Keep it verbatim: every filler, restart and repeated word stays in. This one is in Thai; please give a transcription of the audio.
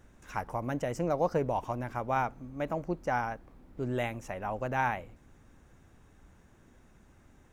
ขาดความมั่นใจซึ่งเราก็เคยบอกเขานะครับว่าไม่ต้องพูดจารุนแรงใส่เราก็ได้